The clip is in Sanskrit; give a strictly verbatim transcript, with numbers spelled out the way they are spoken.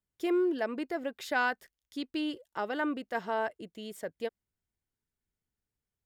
किं लम्बितवृक्षात् किपि अवलम्बितः इति सत्यम्?